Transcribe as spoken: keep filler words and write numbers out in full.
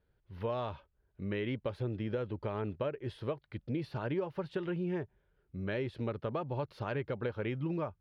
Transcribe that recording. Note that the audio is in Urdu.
واہ! میری پسندیدہ دکان پر اس وقت کتنی ساری آفرز چل رہی ہیں۔ میں اس مرتبہ بہت سارے کپڑے خرید لوں گا۔